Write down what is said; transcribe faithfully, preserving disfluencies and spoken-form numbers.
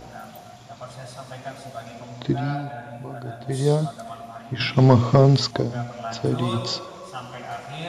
dapat saya sampaikan sebagai pemuda dari Bhagatya и Шамаханская царица.